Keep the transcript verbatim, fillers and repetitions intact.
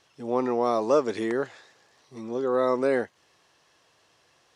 You're wondering why I love it here. You can look around there.